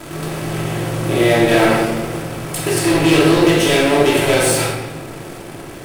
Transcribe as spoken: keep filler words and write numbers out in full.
And uh, it's going to be a little bit general because